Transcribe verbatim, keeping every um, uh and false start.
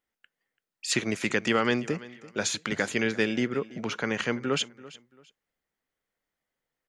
Significativamente, las explicaciones del libro buscan ejemplos